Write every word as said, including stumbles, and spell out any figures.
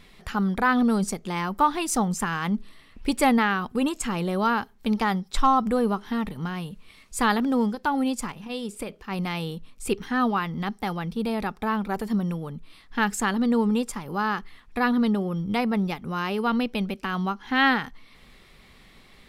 ทำร่างรัฐธรรมนูญเสร็จแล้วก็ให้ส่งศาลพิจารณาวินิจฉัยเลยว่าเป็นการชอบด้วยวรรคห้าหรือไม่ศาลรัฐธรรมนูญก็ต้องวินิจฉัยให้เสร็จภายในสิบห้าวันนับแต่วันที่ได้รับร่างรัฐธรรมนูญหากศาลรัฐธรรมนูญวินิจฉัยว่าร่างรัฐธรรมนูญได้บัญญัติไว้ว่าไม่เป็นไปตามวรรคห้า